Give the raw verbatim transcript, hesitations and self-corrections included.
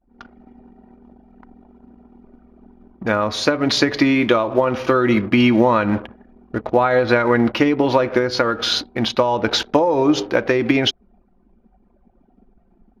Now seven sixty dot one thirty B one requires that when cables like this are ex installed exposed, that they be installed